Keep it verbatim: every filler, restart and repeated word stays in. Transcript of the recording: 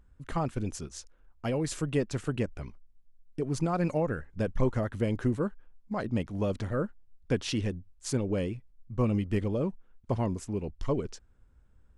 Confidences. I always forget to forget them. It was not in order that Pocock Vancouver might make love to her, that she had sent away Bonamy Bigelow, the harmless little poet.